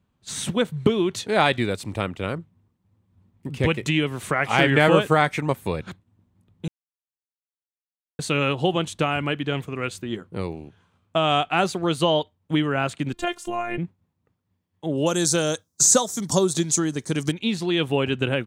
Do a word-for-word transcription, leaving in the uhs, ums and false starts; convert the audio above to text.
swift boot. Yeah, I do that from time to time. Kick but it. Do you ever fracture I've your foot? I've never fractured my foot. So a whole bunch of time might be done for the rest of the year. Oh. Uh, as a result, we were asking the text line, what is a self-imposed injury that could have been easily avoided that had